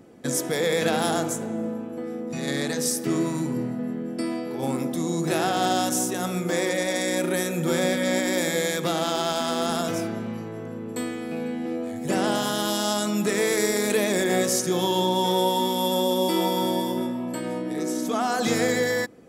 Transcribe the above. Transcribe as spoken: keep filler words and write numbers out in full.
Esperanza eres tú, con tu gracia me renuevas. Grande eres Dios.